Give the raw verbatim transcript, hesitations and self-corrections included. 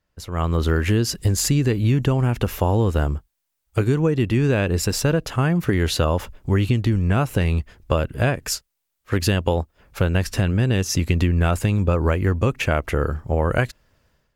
around those urges and see that you don't have to follow them. A good way to do that is to set a time for yourself where you can do nothing but X. For example, for the next ten minutes, you can do nothing but write your book chapter or X.